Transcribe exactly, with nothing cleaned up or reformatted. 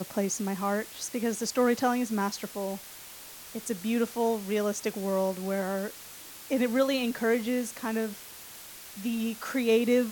a place in my heart, just because the storytelling is masterful. It's a beautiful, realistic world where it really encourages kind of the creative